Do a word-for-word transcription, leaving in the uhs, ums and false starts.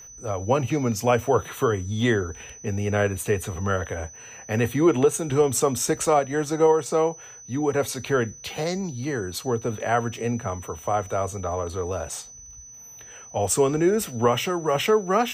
uh, one human's life work for a year in the United States of America. And if you had listened to him some six odd years ago or so, you would have secured ten years worth of average income for five thousand dollars or less. Also in the news, Russia, Russia, Russia.